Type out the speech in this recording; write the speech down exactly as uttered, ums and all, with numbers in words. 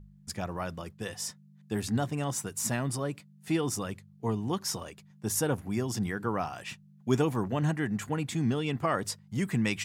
it's got a ride like this. There's nothing else that sounds like, feels like, or looks like the set of wheels in your garage. With over one hundred twenty-two million parts, you can make